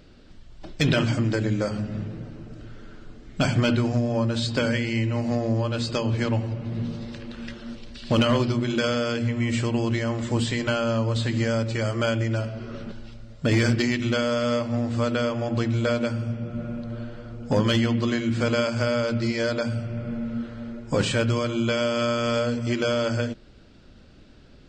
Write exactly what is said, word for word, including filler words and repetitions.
إن الحمد لله نحمده ونستعينه ونستغفره ونعوذ بالله من شرور أنفسنا وسيئات أعمالنا من يهده الله فلا مضل له ومن يضلل فلا هادي له وأشهد أن لا إله إلا